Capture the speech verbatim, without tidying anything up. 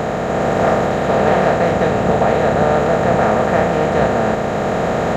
Còn cái là cái chân cô Bảy là nó, nó cái màu nó khác với trên là